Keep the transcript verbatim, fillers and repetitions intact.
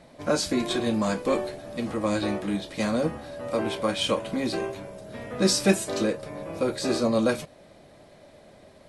as featured in my book Improvising Blues Piano, published by Shot Music. This fifth clip focuses on a left